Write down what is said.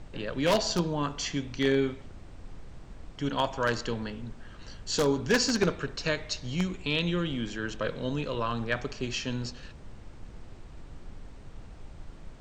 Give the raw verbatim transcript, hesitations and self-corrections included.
Yeah, we also want to give do an authorized domain. So this is going to protect you and your users by only allowing the applications